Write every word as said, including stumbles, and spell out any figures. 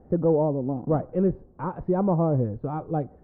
to go all along. Right, and it's I see I'm a hardhead, so I like